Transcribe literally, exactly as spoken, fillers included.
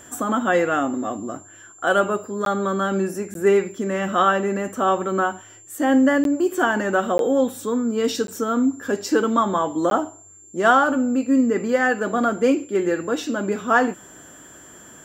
Sana hayranım abla. Araba kullanmana, müzik zevkine, haline, tavrına. Senden bir tane daha olsun, yaşıtım, kaçırmam abla. Yarın bir günde bir yerde bana denk gelir, başına bir hal